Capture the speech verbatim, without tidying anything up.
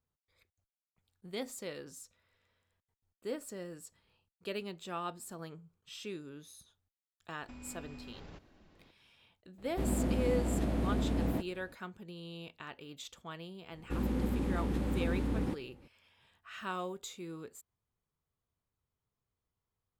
This is, this is getting a job selling shoes at seventeen. This is launching a theater company at age twenty and having to figure out very quickly how to